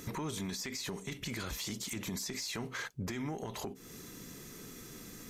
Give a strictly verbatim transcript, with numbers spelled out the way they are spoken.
compose d'une section épigraphique et d'une section démo-anthropologique.